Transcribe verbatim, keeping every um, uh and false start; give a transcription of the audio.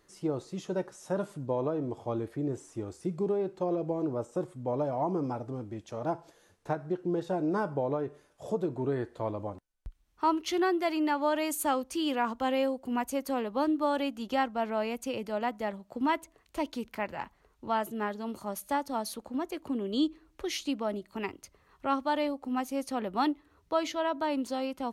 سیاسی شده که صرف بالای مخالفین سیاسی گروه طالبان و صرف بالای عام مردم بیچاره تطبیق میشه، نه بالای خود گروه طالبان. همچنان در این نوار صوتی رهبر حکومت طالبان بار دیگر بر رعایت عدالت در حکومت تاکید کرده و از مردم خواسته تا از حکومت کنونی پشتیبانی کنند. رهبر حکومت طالبان با اشاره به امضای